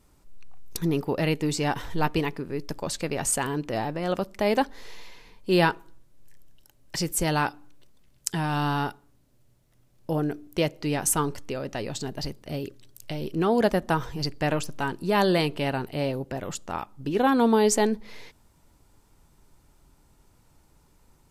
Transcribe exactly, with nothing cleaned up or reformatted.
niin kuin erityisiä läpinäkyvyyttä koskevia sääntöjä ja velvoitteita. Ja sitten siellä ää, on tiettyjä sanktioita, jos näitä sitten ei, ei noudateta, ja sitten perustetaan jälleen kerran, E U perustaa viranomaisen,